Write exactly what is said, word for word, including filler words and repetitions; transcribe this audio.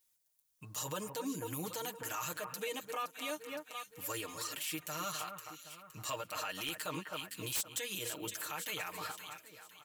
भवन्तं नूतनग्राहकत्वेन प्राप्य वयं हर्षिताः। भवतः लेखं निश्चयेन उद्घाटयामः।